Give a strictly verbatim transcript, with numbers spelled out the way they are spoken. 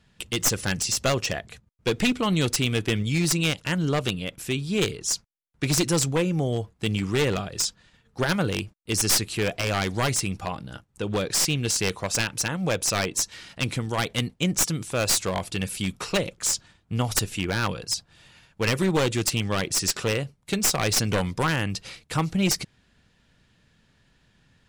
It's a fancy spell check, but people on your team have been using it and loving it for years, because it does way more than you realise. Grammarly is a secure A I writing partner that works seamlessly across apps and websites and can write an instant first draft in a few clicks, not a few hours. When every word your team writes is clear, concise and on brand, companies can